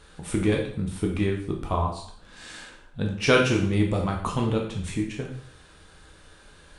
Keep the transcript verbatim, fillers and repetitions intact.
Forget and forgive the past, and judge of me by my conduct in future.